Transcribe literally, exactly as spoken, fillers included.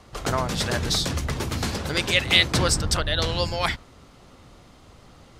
I don't understand this. Let me get into the tornado a little more.